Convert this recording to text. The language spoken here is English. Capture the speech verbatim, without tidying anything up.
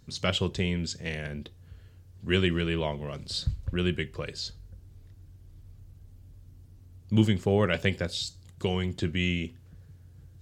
special teams, and really, really long runs. Really big plays. Moving forward, I think that's going to be